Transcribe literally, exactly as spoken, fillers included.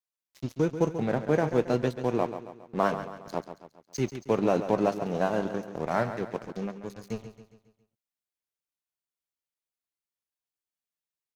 Si fue por comer afuera, fue tal vez por la mano, o sea, sí, por la, por la sanidad del restaurante o por alguna cosa así.